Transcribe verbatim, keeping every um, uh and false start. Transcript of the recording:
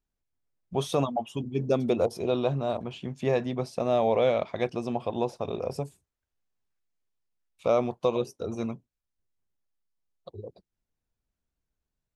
بص انا مبسوط جدا بالاسئله اللي احنا ماشيين فيها دي، بس انا ورايا حاجات لازم اخلصها للاسف، فمضطر استاذنك.